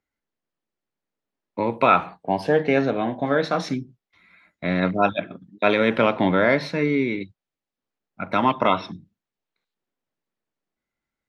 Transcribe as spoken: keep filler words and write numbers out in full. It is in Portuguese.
Opa, com certeza, vamos conversar sim. É, valeu, valeu aí pela conversa e até uma próxima.